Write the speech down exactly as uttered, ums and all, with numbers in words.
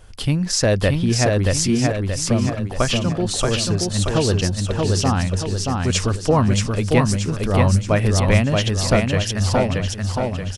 King said that King he had received from unquestionable sources intelligence of designs which were forming against the throne by his banished subjects and subjects and subjects.